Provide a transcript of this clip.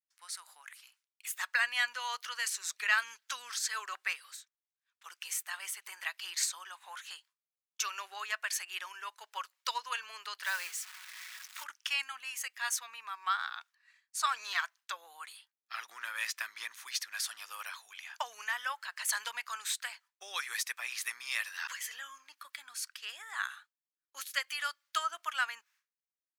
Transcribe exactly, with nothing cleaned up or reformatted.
esposo Jorge está planeando otro de sus Grand Tours europeos. Porque esta vez se tendrá que ir solo, Jorge. Yo no voy a perseguir a un loco por todo el mundo otra vez. ¿Por qué no le hice caso a mi mamá? Soñatore. Alguna vez también fuiste una soñadora, Julia. O una loca casándome con usted. Odio este país de mierda. Pues es lo único que nos queda. Usted tiró todo por la ventana.